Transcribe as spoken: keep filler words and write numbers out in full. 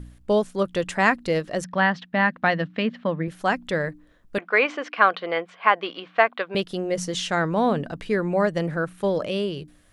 Both looked attractive as glassed back by the faithful reflector, but Grace's countenance had the effect of making Missus Charmon appear more than her full age.